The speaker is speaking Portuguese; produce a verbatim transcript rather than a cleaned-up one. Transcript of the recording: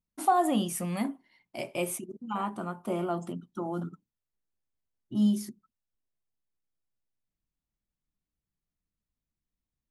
fazem isso, né? É, é celular, tá na tela o tempo todo. Isso.